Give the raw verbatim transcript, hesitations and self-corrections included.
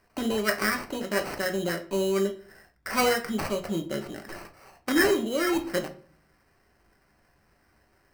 and they were asking about starting their own color consulting business. And I'm worried for them.